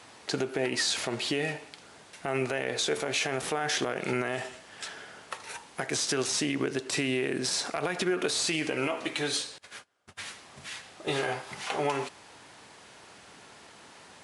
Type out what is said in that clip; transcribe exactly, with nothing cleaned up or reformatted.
to the base from here and there. So if I shine a flashlight in there, I can still see where the T is. I like to be able to see them, not because, you know, I want